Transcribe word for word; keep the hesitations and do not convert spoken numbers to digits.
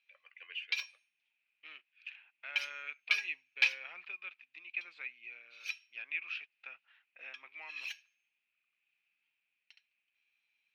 لا ما تكملش في الوقت. امم آه طيب، آه، هل تقدر تديني كده زي آه، يعني ايه روشتة، آه، مجموعة من